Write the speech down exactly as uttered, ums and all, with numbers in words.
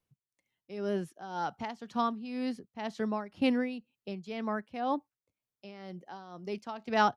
It was, uh, Pastor Tom Hughes, Pastor Mark Henry, and Jan Markell, and, um, they talked about